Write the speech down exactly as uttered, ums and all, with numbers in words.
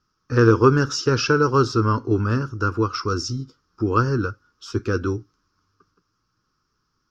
Elle remercia chaleureusement Omer d'avoir choisi, pour elle, ce cadeau.